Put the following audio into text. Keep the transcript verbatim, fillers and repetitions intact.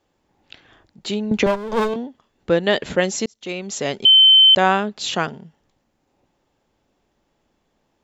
Jing Jun Hong, Bernard Francis James and Iskandar Shah